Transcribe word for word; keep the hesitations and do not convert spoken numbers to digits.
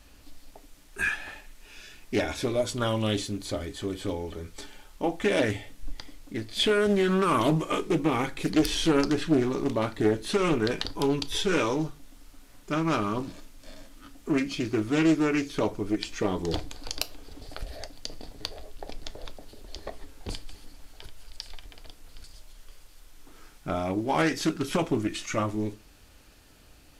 Yeah, so that's now nice and tight, so it's holding. Okay, you turn your knob at the back, this uh, this wheel at the back here, turn it until that arm reaches the very very top of its travel. Uh, why it's at the top of its travel